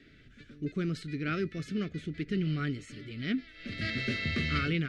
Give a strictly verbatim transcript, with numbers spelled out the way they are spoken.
u kojima se odigravaju, posebno ako su u pitanju manje sredine. Ali na